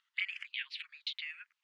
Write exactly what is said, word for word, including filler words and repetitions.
Anything else for me to do?